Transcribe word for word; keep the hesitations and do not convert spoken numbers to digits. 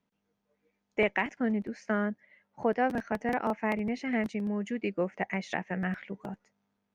دقت کنید دوستان، خدا به خاطر آفرینش همچین موجودی گفته اشرف مخلوقات.